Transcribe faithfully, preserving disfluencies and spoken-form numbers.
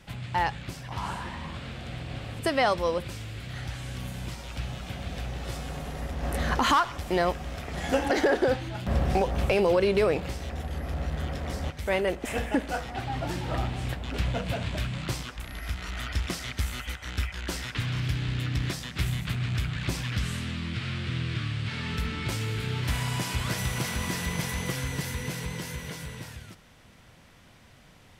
Uh, it's available with a hot. No. Emil, what are you doing? Brandon.